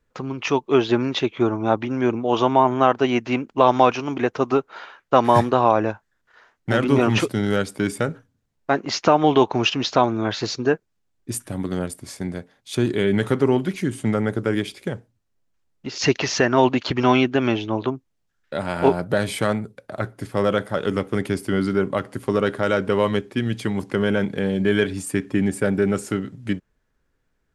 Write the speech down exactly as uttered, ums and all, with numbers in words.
Tımın çok özlemini çekiyorum ya. Bilmiyorum, o zamanlarda yediğim lahmacunun bile tadı damağımda hala. Ya Nerede bilmiyorum çok, okumuştun üniversiteyi sen? ben İstanbul'da okumuştum, İstanbul Üniversitesi'nde. İstanbul Üniversitesi'nde. Şey e, ne kadar oldu ki üstünden ne kadar geçti ki? sekiz sene oldu, iki bin on yedide mezun oldum. O Aa, ben şu an aktif olarak ha- lafını kestim, özür dilerim. Aktif olarak hala devam ettiğim için muhtemelen e, neler hissettiğini, sende nasıl bir